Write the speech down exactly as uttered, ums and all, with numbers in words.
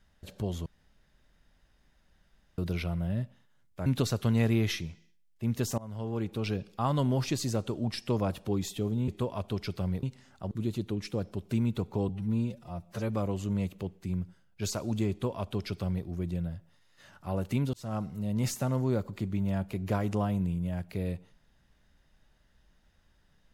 pozor dodržané, tak týmto sa to nerieši. Týmto sa len hovorí to, že áno, môžete si za to účtovať poisťovni, to a to, čo tam je, a budete to účtovať pod týmito kódmi a treba rozumieť pod tým, že sa udeje to a to, čo tam je uvedené. Ale týmto sa nestanovujú ako keby nejaké guideliny, nejaké